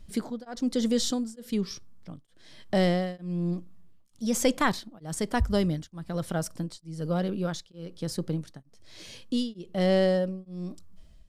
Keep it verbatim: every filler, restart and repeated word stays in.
Dificuldades muitas vezes são desafios. Pronto. Uh, e aceitar, olha, aceitar que dói menos, como aquela frase que tanto se diz agora, eu acho que é, que é super importante. E uh,